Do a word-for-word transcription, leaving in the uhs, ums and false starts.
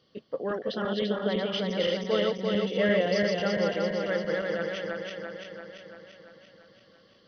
But work for some reason I know I get it. Spoil, spoil, area, area, jungle, jungle, jungle, jungle, jungle, jungle, jungle.